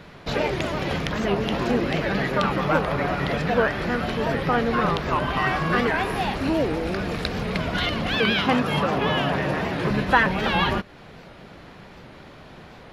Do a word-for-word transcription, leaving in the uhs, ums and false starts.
And they really do it, and it's something that worked out to the final mark. And it's drawn in pencil on the back.